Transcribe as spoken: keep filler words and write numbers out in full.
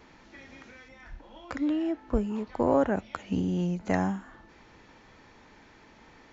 клипы егора крида